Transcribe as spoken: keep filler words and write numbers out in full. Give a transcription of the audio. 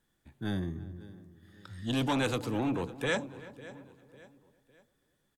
네. 일본에서 들어온 롯데,